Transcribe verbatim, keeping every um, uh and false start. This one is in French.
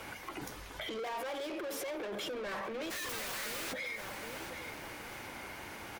La vallée possède un climat méditerranéen.